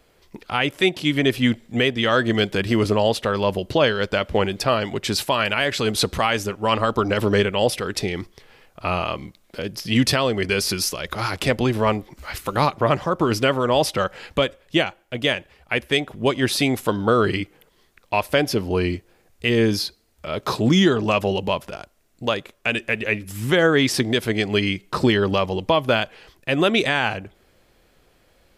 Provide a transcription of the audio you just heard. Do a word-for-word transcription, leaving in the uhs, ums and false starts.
I think even if you made the argument that he was an all-star level player at that point in time, which is fine. I actually am surprised that Ron Harper never made an all-star team. Um, you telling me this is like, oh, I can't believe Ron, I forgot Ron Harper is never an all-star. But yeah, again, I think what you're seeing from Murray offensively is a clear level above that, like a, a, a very significantly clear level above that. And let me add,